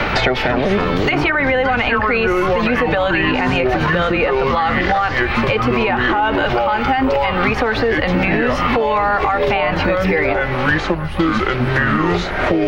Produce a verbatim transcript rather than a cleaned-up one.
Astro family. This year we really want to increase the usability and the accessibility of the blog. We want it to be a hub of content and resources and news for our fans who experience. And resources and news for